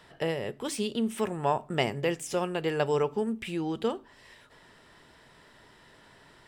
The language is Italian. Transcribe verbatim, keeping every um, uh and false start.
Eh, così informò Mendelssohn del lavoro compiuto